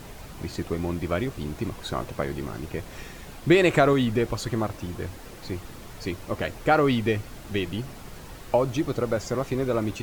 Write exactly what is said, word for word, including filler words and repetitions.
visti i tuoi mondi variopinti, ma questo è un altro paio di maniche. Bene, caro Ide, posso chiamarti Ide? Sì, sì, ok. Caro Ide, vedi? Oggi potrebbe essere la fine dell'amicizia